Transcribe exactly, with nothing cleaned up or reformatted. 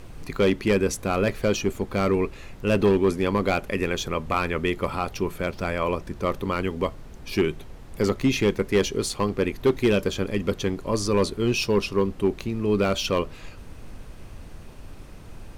politikai piedesztál legfelső fokáról ledolgoznia magát egyenesen a Bánya-Béka hátsó fertája alatti tartományokba. Sőt, ez a kísérteties összhang pedig tökéletesen egybecseng azzal az önsorsrontó kínlódással,